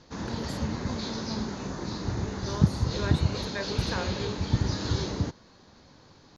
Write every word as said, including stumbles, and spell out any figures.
Nossa, eu acho que você vai gostar, viu?